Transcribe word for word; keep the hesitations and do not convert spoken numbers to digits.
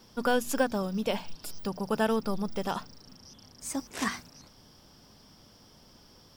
向かう姿を見てきっとここだろうと思ってた。そっか。